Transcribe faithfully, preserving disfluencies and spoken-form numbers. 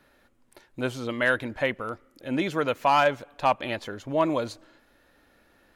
This was an American paper, and these were the five top answers. One was,